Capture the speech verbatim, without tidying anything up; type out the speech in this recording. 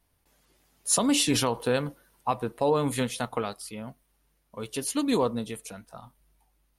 "Co myślisz o tym, aby Połę wziąć na kolację? Ojciec lubi ładne dziewczęta."